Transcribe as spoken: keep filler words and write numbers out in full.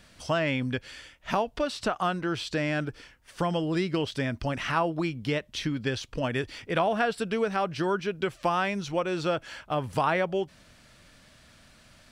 claimed. Help us to understand from a legal standpoint how we get to this point. It, it all has to do with how Georgia defines what is a, a viable